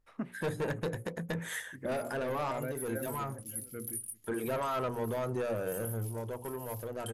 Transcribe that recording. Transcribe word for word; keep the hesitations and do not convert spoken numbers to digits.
كانت انا بقى عندي في بتعمل الجامعه البروجكتات دي؟ في الجامعه انا الموضوع عندي، الموضوع كله معتمد على